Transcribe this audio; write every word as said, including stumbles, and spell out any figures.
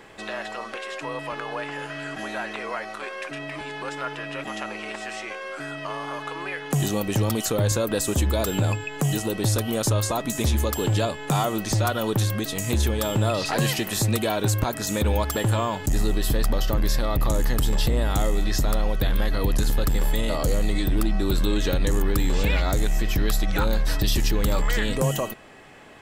Stash them bitches, twelve on the way. We got there right quick. Two to threes, busting out the Drake. I'm trying to hit some shit. Uh-huh, come here. Just one bitch want me to rise up, that's what you gotta know. This little bitch suck me up so sloppy, think she fuck with Joe. I really side on with this bitch and hit you in your nose. I just stripped this nigga out of his pockets, made him walk back home. This little bitch Facebook strong as hell, I call her Crimson Chin. I really slide on with that macro with this fucking fin. All y'all niggas really do is lose, y'all never really win. I get futuristic guns to shoot you in your kin.